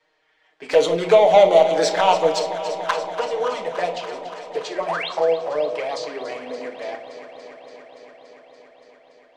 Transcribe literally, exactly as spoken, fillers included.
Because when you go home after this conference, I'm pretty willing to bet you that you don't have coal, oil, gas, or uranium in your back.